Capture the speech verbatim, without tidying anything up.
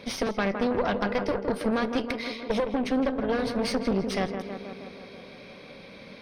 El sistema operatiu, el paquet ofimàtic és el conjunt de programes més utilitzat.